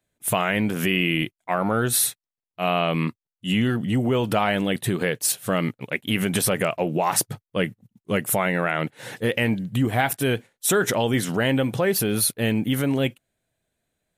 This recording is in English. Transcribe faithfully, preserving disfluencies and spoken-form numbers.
find the armors, um, you you will die in like two hits from like even just like a, a wasp like like flying around, and you have to search all these random places, and even like